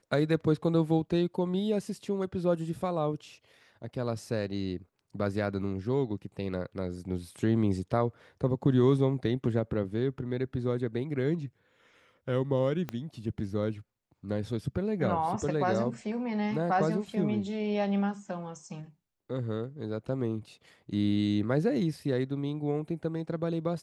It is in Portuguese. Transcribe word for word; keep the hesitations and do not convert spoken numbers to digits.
Aí depois, quando eu voltei, comi e assisti um episódio de Fallout, aquela série baseada num jogo que tem na- nas, nos streamings e tal. Tava curioso há um tempo já pra ver. O primeiro episódio é bem grande, é uma hora e vinte de episódio. Mas foi super legal, super Nossa, é quase um legal. filme, né? Né? Quase Quase um um filme filme. de animação, assim. Aham, exatamente. E mas é isso. E aí domingo ontem também trabalhei bastante.